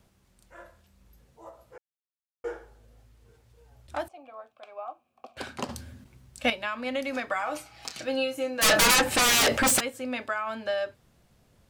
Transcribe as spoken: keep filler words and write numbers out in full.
That seemed to work pretty well. Okay, now I'm going to do my brows. I've been using the Benefit Precisely My Brow in the